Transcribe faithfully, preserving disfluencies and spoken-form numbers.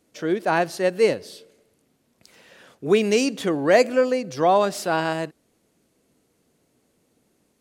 Truth, I have said this. We need to regularly draw aside